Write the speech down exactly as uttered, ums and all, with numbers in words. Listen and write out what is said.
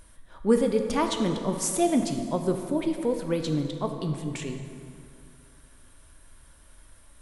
with a detachment of seventy of the forty-fourth Regiment of Infantry.